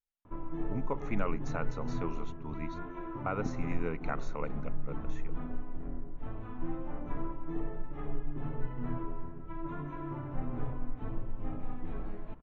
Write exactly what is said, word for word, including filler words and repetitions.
Un cop finalitzats els seus estudis, va decidir dedicar-se a la interpretació.